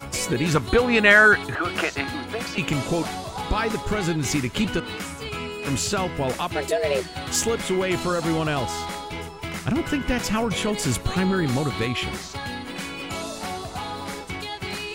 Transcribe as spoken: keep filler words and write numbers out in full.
that he's a billionaire who, can, who thinks he can, quote, buy the presidency to keep the himself while opportunity slips away for everyone else. I don't think that's Howard Schultz's primary motivation.